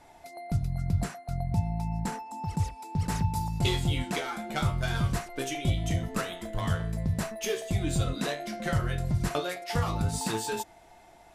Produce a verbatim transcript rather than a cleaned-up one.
If you got a compound that you need to break apart, just use electric current electrolysis.